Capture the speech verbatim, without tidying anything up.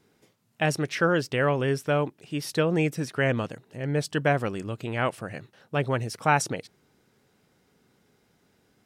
As mature as Daryl is, though, he still needs his grandmother and Mister Beverly looking out for him, like when his classmates